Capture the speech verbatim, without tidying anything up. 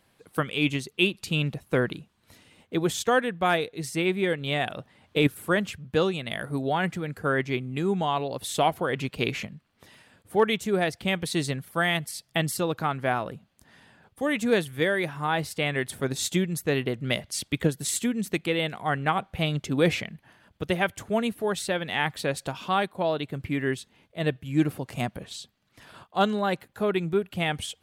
from ages eighteen to thirty. It was started by Xavier Niel, a French billionaire who wanted to encourage a new model of software education. forty-two has campuses in France and Silicon Valley. forty-two has very high standards for the students that it admits, because the students that get in are not paying tuition, but they have twenty-four seven access to high-quality computers and a beautiful campus. Unlike coding boot camps,